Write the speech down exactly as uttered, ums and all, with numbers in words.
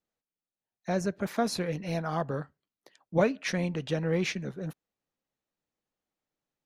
As a professor in Ann Arbor, White trained a generation of